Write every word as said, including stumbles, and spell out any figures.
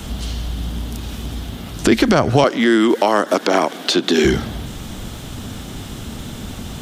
Think about what you are about to do.